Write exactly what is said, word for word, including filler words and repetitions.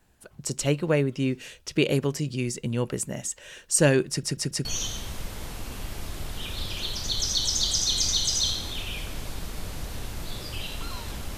to take away with you to be able to use in your business. So to, to, to, to